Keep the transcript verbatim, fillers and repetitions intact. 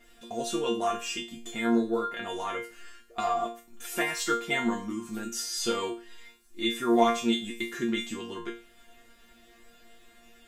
Also a lot of shaky camera work and a lot of uh, faster camera movements, so if you're watching it, you, it could make you a little bit